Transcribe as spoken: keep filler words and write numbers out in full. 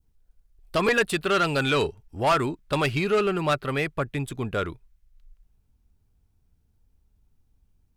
తమిళ చిత్రరంగంలో వారు తమ హీరోలను మాత్రమే పట్టించుకుంటారు.